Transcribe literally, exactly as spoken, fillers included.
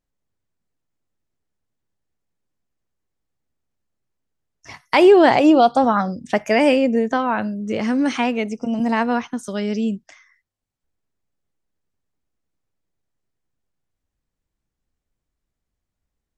ايوه ايوه طبعا فاكراها، ايه دي طبعا، دي اهم حاجة، دي كنا بنلعبها واحنا صغيرين.